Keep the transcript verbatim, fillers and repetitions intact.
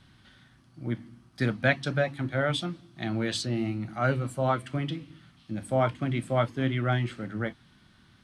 We did a back-to-back comparison, and we're seeing over five twenty in the five twenty, five thirty range for a direct